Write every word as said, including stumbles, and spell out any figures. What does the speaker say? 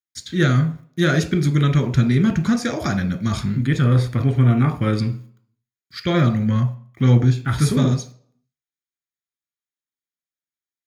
Ja, ja, ich bin sogenannter Unternehmer. Du kannst ja auch eine machen. Geht das? Was muss man da nachweisen? Steuernummer, glaube ich. Ach das so. war's.